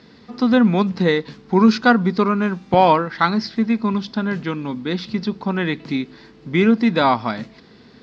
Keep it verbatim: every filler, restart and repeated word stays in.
ছাত্রদের মধ্যে পুরস্কার বিতরণের পর সাংস্কৃতিক অনুষ্ঠানের জন্য বেশ কিছুক্ষণের একটি বিরতি দেওয়া হয়।